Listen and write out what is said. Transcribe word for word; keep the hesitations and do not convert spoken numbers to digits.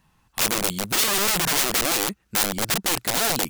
அவருடைய இதனால நான் எதிர்பார்க்கவே இல்லை.